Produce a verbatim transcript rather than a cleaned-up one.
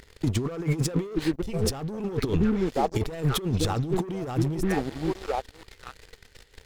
জোড়া লেগে যাবে ঠিক জাদুর মতন। এটা একজন জাদুকরি রাজমিস্ত্রি